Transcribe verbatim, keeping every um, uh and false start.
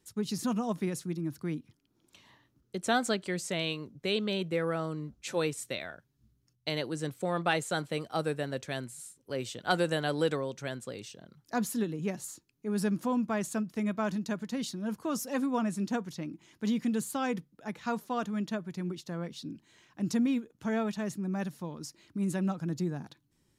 which is not an obvious reading of Greek. It sounds like you're saying they made their own choice there, and it was informed by something other than the translation, other than a literal translation. Absolutely, yes. It was informed by something about interpretation. And of course, everyone is interpreting, but you can decide like how far to interpret in which direction. And to me, prioritizing the metaphors means I'm not going to do that.